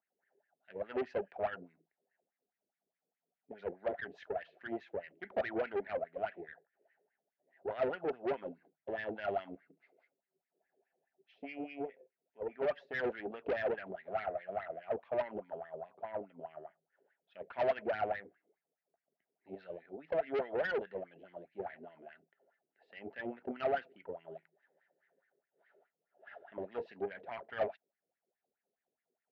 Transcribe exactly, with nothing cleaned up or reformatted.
And then we said pardon. It was a record scratch, freeze frame. You're probably wondering how I got here. Well, I live with a woman, and um, she, when we go upstairs, we look at it, I'm like, wow, wow, wow, I'll call him tomorrow, I'll call him tomorrow. So I call the guy, he's like, we thought you were aware of the damage. I'm like, yeah, I know, man. The same thing with the M L S people. I'm like, I'm like, listen, dude, I talked to her.